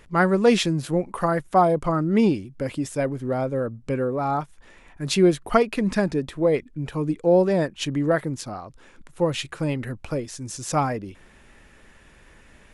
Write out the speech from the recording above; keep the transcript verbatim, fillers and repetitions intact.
My relations won't cry fie upon me, Becky said with rather a bitter laugh, and she was quite contented to wait until the old aunt should be reconciled before she claimed her place in society.